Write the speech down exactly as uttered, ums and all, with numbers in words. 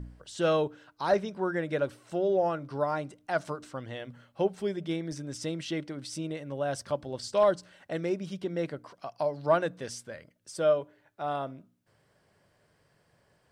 So I think we're going to get a full-on grind effort from him. Hopefully the game is in the same shape that we've seen it in the last couple of starts, and maybe he can make a, a run at this thing. So um,